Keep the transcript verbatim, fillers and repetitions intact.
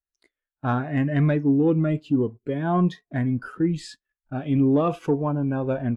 Uh, and, and may the Lord make you abound and increase uh, in love for one another and